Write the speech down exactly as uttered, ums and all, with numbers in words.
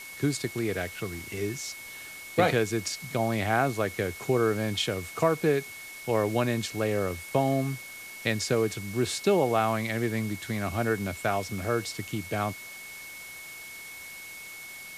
acoustically it actually is, because right. it only has like a quarter of an inch of carpet or a one inch layer of foam. And so it's we're still allowing everything between one hundred and one thousand hertz to keep bouncing.